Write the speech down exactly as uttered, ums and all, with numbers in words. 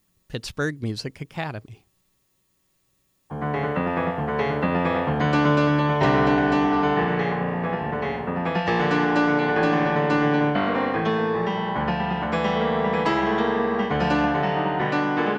Pittsburgh Music Academy.